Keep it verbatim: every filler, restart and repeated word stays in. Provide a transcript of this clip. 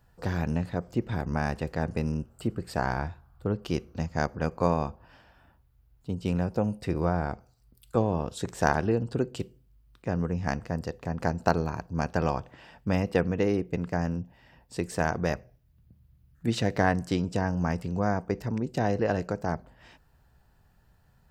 การนะครับที่ผ่านมาจากการเป็นที่ปรึกษาธุรกิจนะครับแล้วก็จริงๆแล้วต้องถือว่าก็ศึกษาเรื่องธุรกิจการบริหารการจัดการการตลาดมาตลอดแม้จะไม่ได้เป็นการศึกษาแบบวิชาการจริงจังหมายถึงว่าไปทำวิจัยหรืออะไรก็ตาม